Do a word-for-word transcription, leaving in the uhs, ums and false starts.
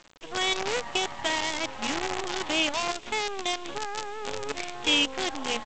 When you get back, you'll be all tender and brown. He couldn't